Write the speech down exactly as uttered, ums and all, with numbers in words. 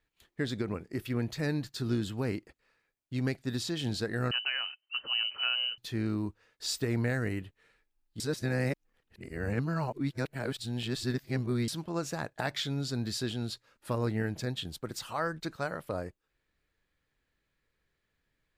Here's a good one. If you intend to lose weight, you make the decisions that you're on to stay married. Simple as that. Actions and decisions follow your intentions, but it's hard to clarify.